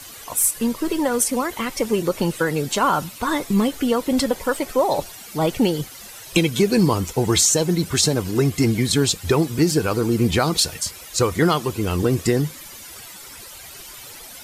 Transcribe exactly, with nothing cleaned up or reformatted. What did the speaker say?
including those who aren't actively looking for a new job, but might be open to the perfect role, like me. In a given month, over seventy percent of LinkedIn users don't visit other leading job sites. So if you're not looking on LinkedIn,